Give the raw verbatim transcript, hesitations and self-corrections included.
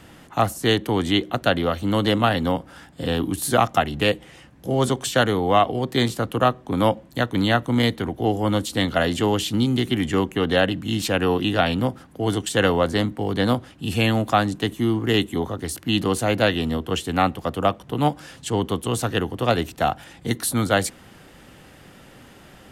発生当時、辺りは日の出前の、えー、薄明かりで、後続車両は横転したトラックの約にひゃくメートル後方の地点から異常を視認できる状況であり、B 車両以外の後続車両は前方での異変を感じて急ブレーキをかけスピードを最大限に落としてなんとかトラックとの衝突を避けることができた。 X の在籍